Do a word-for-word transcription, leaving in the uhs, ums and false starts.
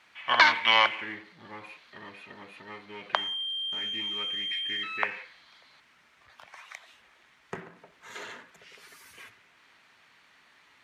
Раз, два, три. Раз, раз, раз, раз, два, три. Один, два, три, четыре, пять.